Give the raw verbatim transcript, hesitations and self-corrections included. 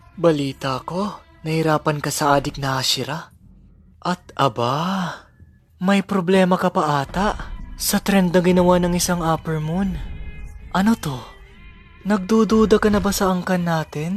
Balita ko, nahirapan ka sa adik na Hashira. At aba, may problema ka pa ata sa trend na ginawa ng isang upper moon. Ano to? Nagdududa ka na ba sa angkan natin?